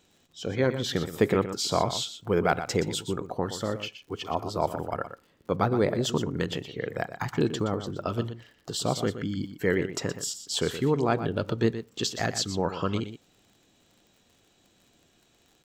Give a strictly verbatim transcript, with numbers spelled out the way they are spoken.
So here I'm just going to thicken up the sauce with about a tablespoon of cornstarch, which I'll dissolve in water. But by the way, I just want to mention here that after the two hours in the oven, the sauce might be very intense. So if you want to lighten it up a bit, just add some more honey.